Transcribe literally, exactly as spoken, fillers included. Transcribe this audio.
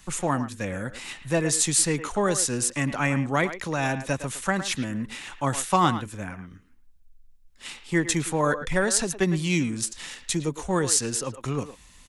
performed there, that is to say choruses, and I am right glad that the Frenchmen are fond of them. Heretofore, Paris has been used to the choruses of Gluck.